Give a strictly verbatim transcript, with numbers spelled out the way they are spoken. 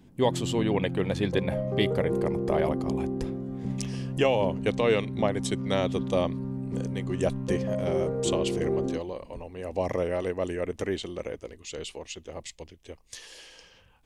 juoksu sujuu, niin kyllä ne silti ne piikkarit kannattaa jalkaan laittaa. Joo, ja toi on, mainitsit nämä tota, niin kuin jätti äh, SaaS-firmat, joilla on omia varreja, eli value-added resellereitä, niin kuin Salesforceit ja HubSpotit ja